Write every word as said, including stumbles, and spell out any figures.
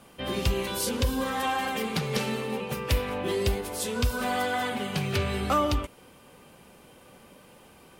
We here to honor you. We live to honor you. Oh.